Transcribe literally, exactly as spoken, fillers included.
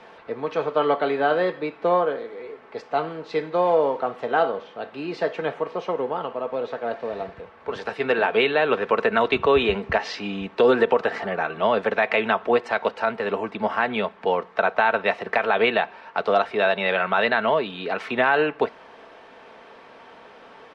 En muchas otras localidades, Víctor, eh, que están siendo cancelados. Aquí se ha hecho un esfuerzo sobrehumano para poder sacar esto adelante. Pues se está haciendo en la vela, en los deportes náuticos y en casi todo el deporte en general, ¿no? Es verdad que hay una apuesta constante de los últimos años por tratar de acercar la vela a toda la ciudadanía de Benalmádena, ¿no? Y al final, pues